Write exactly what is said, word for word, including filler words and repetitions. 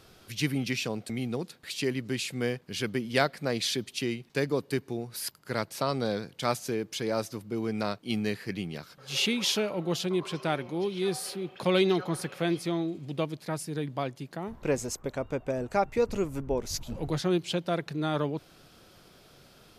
w dziewięćdziesiąt minut. Chcielibyśmy, żeby jak najszybciej tego typu skracane czasy przejazdów były na innych liniach. Dzisiejsze ogłoszenie przetargu jest kolejną konsekwencją budowy trasy Rail Baltica. Prezes P K P P L K Piotr Wyborski. Ogłaszamy przetarg na robotę